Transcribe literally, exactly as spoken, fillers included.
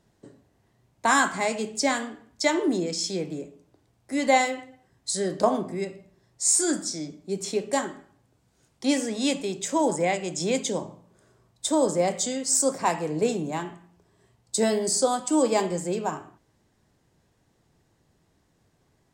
大台的江江面系列，骨头是铜骨，四季一铁杆，这是一对超人的结晶，超人具思考的力量，全上这样的人吧。